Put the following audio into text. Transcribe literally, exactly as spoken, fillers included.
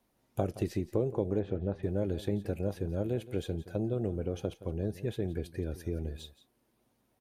Participó en congresos nacionales e internacionales presentando numerosas ponencias e investigaciones.